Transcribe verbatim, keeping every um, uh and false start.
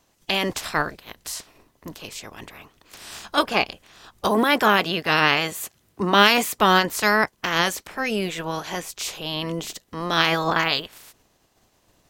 and Target, in case you're wondering. Okay. Oh my God, you guys. My sponsor, as per usual, has changed my life.